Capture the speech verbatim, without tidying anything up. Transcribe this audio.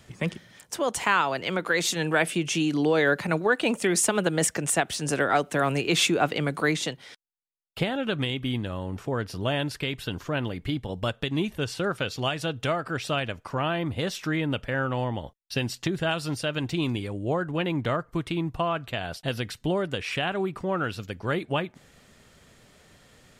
Thank you. It's Will Thao, an immigration and refugee lawyer, kind of working through some of the misconceptions that are out there on the issue of immigration. Canada may be known for its landscapes and friendly people, but beneath the surface lies a darker side of crime, history, and the paranormal. Since two thousand seventeen, the award-winning Dark Poutine podcast has explored the shadowy corners of the Great White